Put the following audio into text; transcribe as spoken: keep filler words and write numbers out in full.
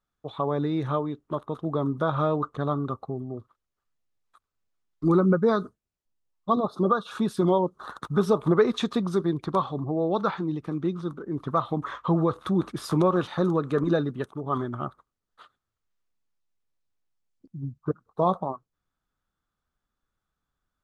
وحواليها ويتنططوا جنبها والكلام ده كله. ولما بعد خلاص ما بقاش فيه ثمار. بالظبط، ما بقتش تجذب انتباههم. هو واضح ان اللي كان بيجذب انتباههم هو التوت، الثمار الحلوه الجميله اللي بياكلوها منها. طبعا.